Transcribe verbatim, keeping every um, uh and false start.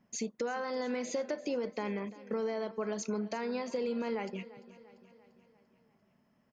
Situada en la meseta tibetana, rodeada por las montañas del Himalaya.